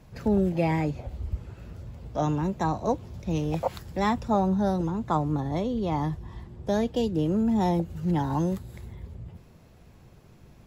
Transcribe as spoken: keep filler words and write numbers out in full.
Thuôn dài. Còn mãng cầu Úc thì lá thon hơn mãng cầu Mễ và tới cái điểm nhọn